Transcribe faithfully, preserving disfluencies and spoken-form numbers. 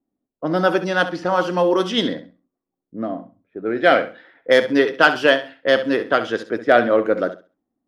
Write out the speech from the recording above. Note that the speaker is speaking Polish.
Ona nawet nie napisała, że ma urodziny. No, się dowiedziałem. Także, także specjalnie Olga dla